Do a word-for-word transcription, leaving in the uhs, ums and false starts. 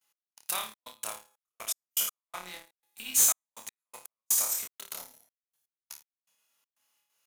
Tam oddał przechowanie i sam odjechał prostackiem do domu.